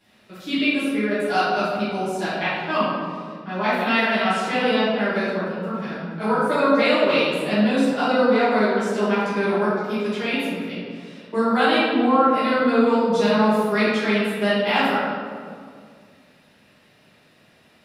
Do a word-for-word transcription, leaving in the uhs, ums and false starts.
of keeping the spirits up of people stuck at home. My wife and I are in Australia and are both working from home. I work for the railways, and most other railroaders still have to go to work to keep the trains moving. We're running more intermodal general freight trains than ever.